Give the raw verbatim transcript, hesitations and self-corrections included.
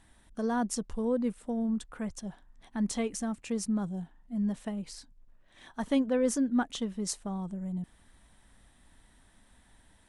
The lad's a poor deformed critter, and takes after his mother in the face. I think there isn't much of his father in him.